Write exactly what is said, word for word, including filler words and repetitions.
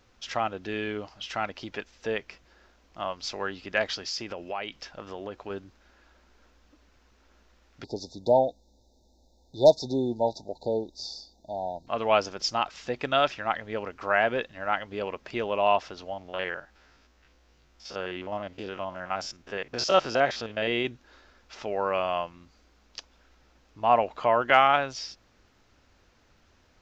was trying to do. I was trying to keep it thick, um, so where you could actually see the white of the liquid. Because if you don't, you have to do multiple coats. Um, Otherwise, if it's not thick enough, you're not going to be able to grab it, and you're not going to be able to peel it off as one layer. So you want to get it on there nice and thick. This stuff is actually made for um, model car guys.